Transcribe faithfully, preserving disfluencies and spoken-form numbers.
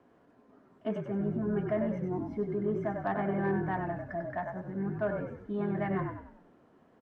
Este mismo mecanismo se utiliza para levantar las carcasas de motores y engranajes.